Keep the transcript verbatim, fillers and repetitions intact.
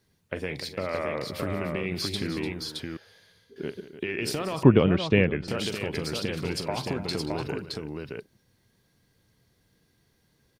I think, uh, I think for human beings, for human to, beings to it, it's not awkward to understand it. It's not difficult to understand, but it's awkward to live it. To live it.